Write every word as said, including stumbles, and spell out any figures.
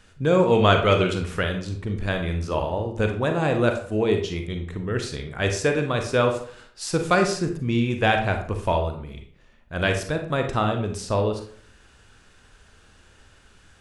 Know, O my brothers and friends and companions all, that when I left voyaging and commercing, I said in myself, Sufficeth me that hath befallen me, and I spent my time in solace.